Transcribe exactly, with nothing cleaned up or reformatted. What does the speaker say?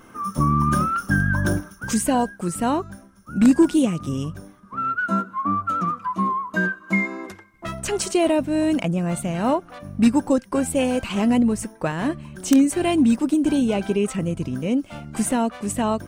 구석구석 미국 이야기. 청취자 여러분 안녕하세요. 미국 곳곳의 다양한 모습과 진솔한 미국인들의 이야기를 전해드리는 구석구석